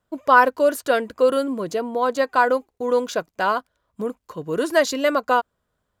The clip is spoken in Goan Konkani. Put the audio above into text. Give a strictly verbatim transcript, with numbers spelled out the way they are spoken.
तूं पार्कोर स्टंट करून म्हजे मोजे काडून उडोवंक शकता म्हूण खबरूच नाशिल्लें म्हाका.